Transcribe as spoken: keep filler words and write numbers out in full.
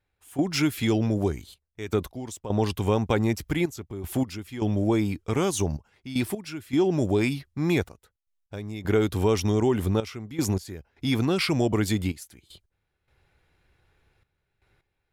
Fujifilm Way. Этот курс поможет вам понять принципы Fujifilm Way разум и Fujifilm Way метод. Они играют важную роль в нашем бизнесе и в нашем образе действий.